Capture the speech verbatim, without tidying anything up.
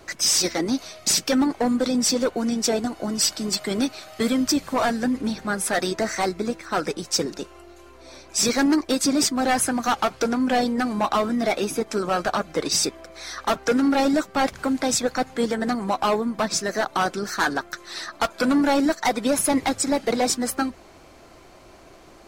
Qitish yig'ini ikki ming o'n birinchi yili o'ninchi oyning o'n ikkinchi kuni Urumchi Koallin mehmonsarayida g'albilik holda ochildi. Yig'inning ochilish marosimiga Avtonom rayonning muavin raisi Tilvaldi Abdurashid, Avtonom rayonlik partkom tashviqot bo'limining muavin boshlig'i Adil Xaliq, Avtonom rayonlik adabiyot san'atchilar birlashmasining